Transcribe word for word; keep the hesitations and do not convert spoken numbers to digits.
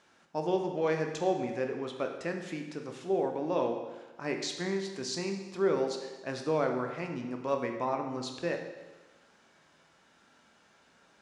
Although the boy had told me that it was but ten feet to the floor below, I experienced the same thrills as though I were hanging above a bottomless pit.